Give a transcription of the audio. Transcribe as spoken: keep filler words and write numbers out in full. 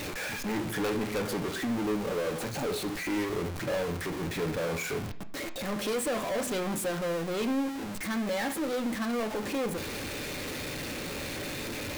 vielleicht nicht ganz so übertrieben gelungen, aber Wetter ist okay und blau und blub und hier und da ist schön. Ja, okay, ist ja auch Auslegungssache. Regen kann nerven, Regen kann aber auch okay sein.